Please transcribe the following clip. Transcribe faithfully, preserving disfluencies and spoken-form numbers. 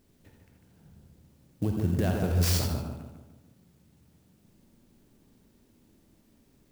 with the death of his son.